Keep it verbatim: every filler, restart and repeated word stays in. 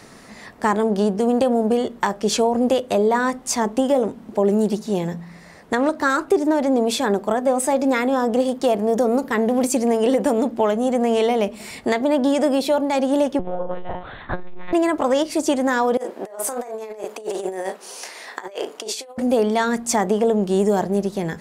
കാരണം ഗീതുവിൻ്റെ മുമ്പിൽ കിഷോറിൻ്റെ എല്ലാ ചതികളും പൊളിഞ്ഞിരിക്കുകയാണ്. നമ്മൾ കാത്തിരുന്ന ഒരു നിമിഷമാണ്. കുറേ ദിവസമായിട്ട് ഞാനും ആഗ്രഹിക്കുകയായിരുന്നു ഇതൊന്ന് കണ്ടുപിടിച്ചിരുന്നെങ്കിൽ, ഇതൊന്ന് പൊളിഞ്ഞിരുന്നെങ്കിൽ അല്ലേ, എന്നാൽ പിന്നെ ഗീതു കിഷോറിൻ്റെ അരികിലേക്ക് പോകുമല്ലോ. ഞാനിങ്ങനെ പ്രതീക്ഷിച്ചിരുന്ന ആ ഒരു ദിവസം തന്നെയാണ് എത്തിയിരിക്കുന്നത്. അതെ, കിഷോറിൻ്റെ എല്ലാ ചതികളും ഗീതു അറിഞ്ഞിരിക്കുകയാണ്.